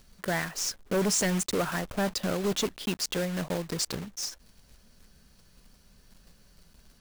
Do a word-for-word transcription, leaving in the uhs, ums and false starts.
grass. Road ascends to a high plateau, which it keeps during the whole distance.